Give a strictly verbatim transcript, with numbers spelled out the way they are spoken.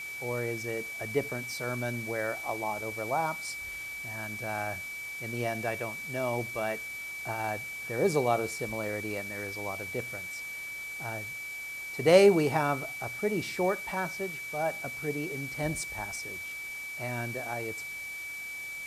or is it a different sermon where a lot overlaps? And uh, in the end, I don't know, but uh, there is a lot of similarity and there is a lot of difference. Uh, today we have a pretty short passage, but a pretty intense passage. And uh, it's